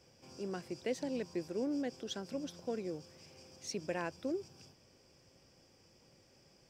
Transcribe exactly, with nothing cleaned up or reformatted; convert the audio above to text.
Οι μαθητές αλληλεπιδρούν με τους ανθρώπους του χωριού. Συμπράττουν